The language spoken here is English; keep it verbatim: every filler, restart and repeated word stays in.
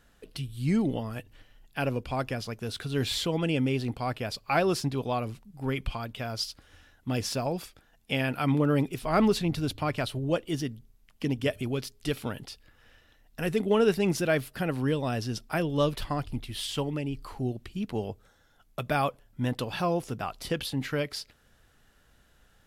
What do you want out of a podcast like this? Because there's so many amazing podcasts. I listen to a lot of great podcasts myself, and I'm wondering if I'm listening to this podcast, what is it going to get me? What's different? And I think one of the things that I've kind of realized is I love talking to so many cool people about mental health, about tips and tricks.